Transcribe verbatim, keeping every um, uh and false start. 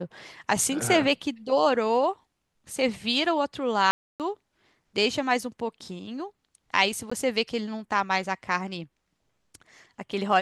Assim que você Aham. vê que dourou, você vira o outro lado, deixa mais um pouquinho. Aí, se você vê que ele não tá mais a carne, aquele